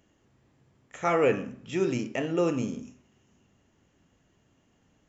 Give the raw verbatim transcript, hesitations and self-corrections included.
Karan Juli and Loney